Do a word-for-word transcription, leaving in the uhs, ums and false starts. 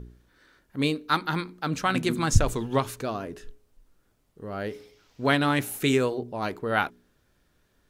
I mean, I'm I'm I'm trying to give myself a rough guide, right? When I feel like we're at